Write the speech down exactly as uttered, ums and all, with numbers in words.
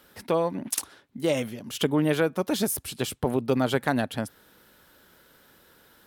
to nie wiem. Szczególnie, że to też jest przecież powód do narzekania często.